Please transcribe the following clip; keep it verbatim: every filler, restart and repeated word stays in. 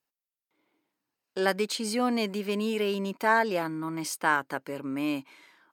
La decisione di venire in Italia non è stata per me